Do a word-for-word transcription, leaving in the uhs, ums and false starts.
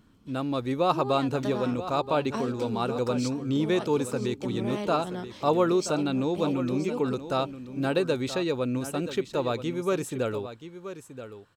ನಮ್ಮ ವಿವಾಹ ಬಾಂಧವ್ಯವನ್ನು ಕಾಪಾಡಿಕೊಳ್ಳುವ ಮಾರ್ಗವನ್ನು ನೀವೇ ತೋರಿಸಬೇಕು ಎನ್ನುತ್ತಾ ಅವಳು ತನ್ನ ನೋವನ್ನು ನುಂಗಿಕೊಳ್ಳುತ್ತಾ ನಡೆದ ವಿಷಯವನ್ನು ಸಂಕ್ಷಿಪ್ತವಾಗಿ ವಿವರಿಸಿದಳು.